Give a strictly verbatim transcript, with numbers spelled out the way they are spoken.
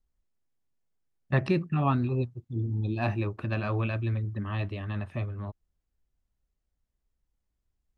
اكيد طبعا لازم يكون الاهل وكده الاول قبل ما يقدم عادي، يعني انا فاهم الموضوع.